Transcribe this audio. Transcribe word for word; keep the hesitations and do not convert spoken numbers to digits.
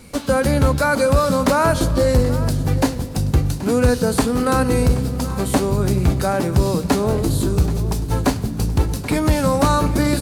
二人の影を伸ばして濡れた砂に細い光を通す君のワンピース